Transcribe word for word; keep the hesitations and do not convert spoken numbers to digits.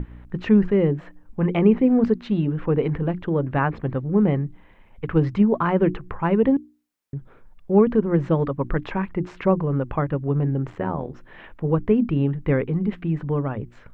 The truth is, when anything was achieved for the intellectual advancement of women, it was due either to private or to the result of a protracted struggle on the part of women themselves for what they deemed their indefeasible rights.